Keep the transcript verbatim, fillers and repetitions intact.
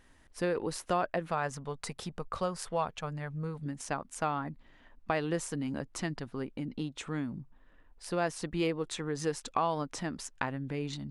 so it was thought advisable to keep a close watch on their movements outside by listening attentively in each room, so as to be able to resist all attempts at invasion.